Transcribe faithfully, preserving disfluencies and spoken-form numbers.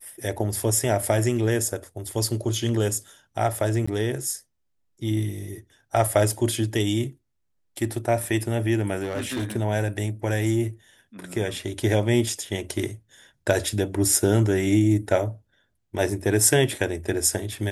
É como se fosse, ah, faz inglês, sabe? Como se fosse um curso de inglês. Ah, faz inglês e ah, faz curso de T I que tu tá feito na vida, mas eu achei que não era bem por aí, porque eu Não. achei que realmente tinha que tá te debruçando aí e tal. Mas interessante, cara, interessante